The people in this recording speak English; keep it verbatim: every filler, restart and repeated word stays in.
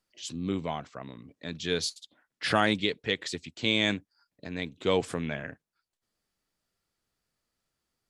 just move on from them and just try and get picks if you can, and then go from there.